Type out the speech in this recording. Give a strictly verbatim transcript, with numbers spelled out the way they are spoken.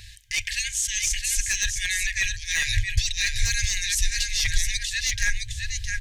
Ekran sayısı kadar önemli bir önemli bir kahramanları severek çıkarmak üzereyken